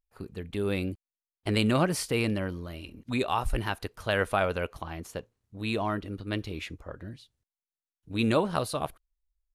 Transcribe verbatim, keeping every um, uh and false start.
who they're doing, and they know how to stay in their lane. We often have to clarify with our clients that we aren't implementation partners. We know how software